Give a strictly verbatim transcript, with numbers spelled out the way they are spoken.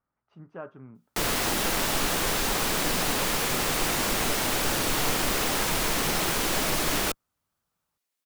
진짜 좀